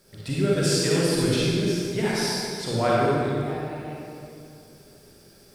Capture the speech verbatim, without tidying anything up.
Do you have the skills to achieve this? Yes. So why wouldn't you?